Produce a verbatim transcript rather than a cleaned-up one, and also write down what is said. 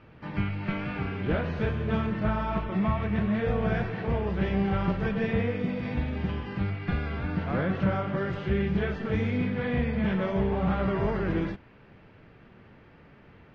Just sitting on top of Mulligan Hill at the closing of the day, where Traverse Street just leaving and oh how the road is